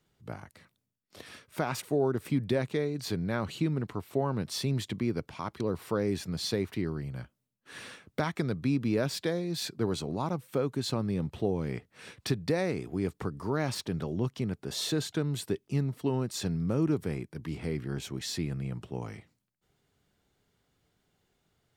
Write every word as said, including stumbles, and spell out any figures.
back. Fast forward a few decades, and now human performance seems to be the popular phrase in the safety arena. Back in the B B S days, there was a lot of focus on the employee. Today, we have progressed into looking at the systems that influence and motivate the behaviors we see in the employee.